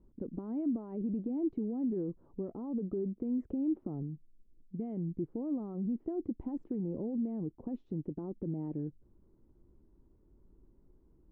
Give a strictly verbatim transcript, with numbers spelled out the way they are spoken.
But by and by he began to wonder where all the good things came from. Then, before long, he fell to pestering the old man with questions about the matter.